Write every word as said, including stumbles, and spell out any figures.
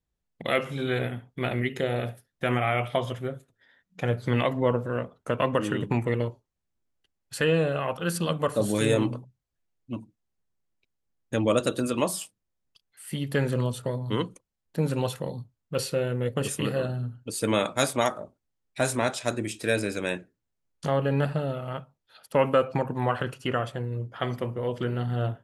وقبل ما أمريكا تعمل على الحظر ده، كانت من أكبر كانت أكبر شركة امم. موبايلات. بس هي عط- لسه الأكبر في طب وهي الصين. م- هي موبايلاتها بتنزل مصر؟ في تنزل مصر اه. امم. تنزل مصر اه، بس ما يكونش بس ما فيها. بس ما حاسس مع حاسس ما عادش حد بيشتريها زي زمان. أو لأنها هتقعد بقى تمر بمراحل كتير عشان تحمل تطبيقات، لأنها